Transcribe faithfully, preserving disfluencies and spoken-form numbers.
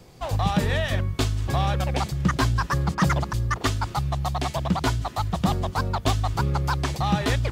Oh, yeah. Oh, oh, yeah.